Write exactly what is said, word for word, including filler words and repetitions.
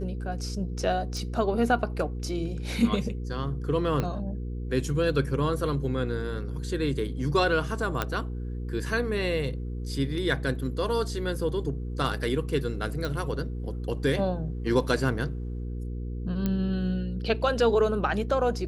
없으니까 진짜 집하고 회사밖에 없지. 아 진짜? 그러면 어. 내 주변에도 결혼한 사람 보면은 확실히 이제 육아를 하자마자 그 삶의 질이 약간 좀 떨어지면서도 높다. 약간 이렇게 좀 난 생각을 하거든. 어, 어때? 어. 육아까지 하면? 음, 객관적으로는 많이 떨어지고